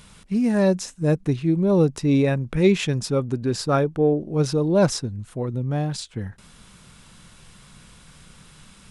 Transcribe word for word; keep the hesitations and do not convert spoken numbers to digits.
He adds that the humility and patience of the disciple was a lesson for the Master.